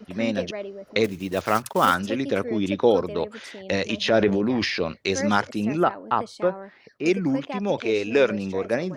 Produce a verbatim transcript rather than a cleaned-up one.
di manager editi da Franco Angeli, tra cui ricordo eh, H R Evolution e Smarting Lab, e l'ultimo che è Learning Organization